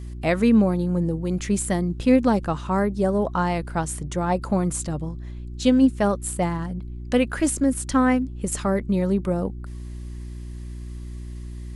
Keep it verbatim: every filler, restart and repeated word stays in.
Every morning when the wintry sun peered like a hard yellow eye across the dry corn stubble, Jimmy felt sad, but at Christmas time his heart nearly broke.